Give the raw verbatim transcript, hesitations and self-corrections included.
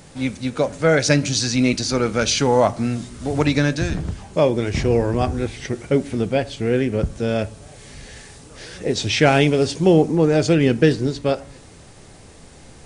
You've, you've got various entrances you need to sort of uh, shore up, and what, what are you going to do? Well, we're going to shore them up and just tr hope for the best, really, but uh, it's a shame, but it's more, more, that's only a business, but